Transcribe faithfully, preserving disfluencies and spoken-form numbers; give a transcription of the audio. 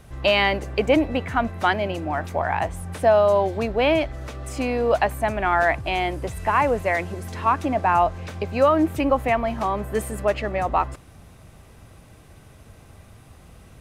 and it didn't become fun anymore for us. So we went to a seminar, and this guy was there, and he was talking about, if you own single family homes, this is what your mailbox